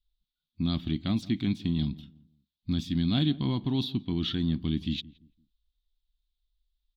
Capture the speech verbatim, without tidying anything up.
на африканский континент на семинаре по вопросу повышения политической